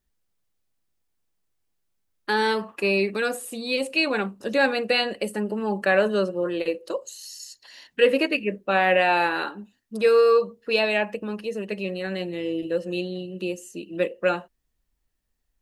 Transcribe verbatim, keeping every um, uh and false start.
Ah, ok. Bueno, sí, es que, bueno, últimamente han- están como caros los boletos. Pero fíjate que para... Yo fui a ver Arctic Monkeys ahorita que vinieron en el dos mil diez, y- ver- perdón,